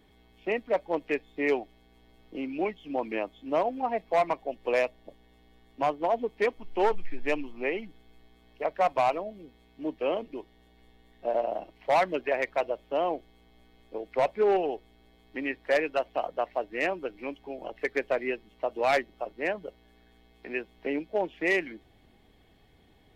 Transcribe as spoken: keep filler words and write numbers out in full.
sempre aconteceu em muitos momentos, não uma reforma completa, mas nós o tempo todo fizemos leis que acabaram mudando uh, formas de arrecadação. O próprio Ministério da, da Fazenda, junto com as secretarias estaduais de Fazenda, eles têm um conselho